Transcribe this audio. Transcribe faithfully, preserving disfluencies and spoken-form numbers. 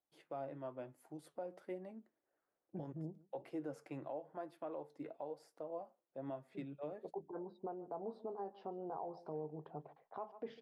Ich war immer beim Fußballtraining und Mhm. okay, das ging auch manchmal auf die Ausdauer, wenn man viel Ja läuft. gut, da muss man da muss man halt schon 'ne Ausdauer gut haben. Kraftbest